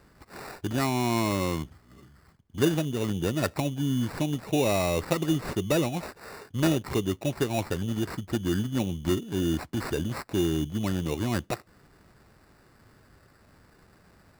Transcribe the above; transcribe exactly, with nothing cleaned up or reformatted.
Eh bien, euh, Blaise Van der Lungen a tendu son micro à Fabrice Balance, maître de conférence à l'Université de Lyon deux et spécialiste du Moyen-Orient et partenaire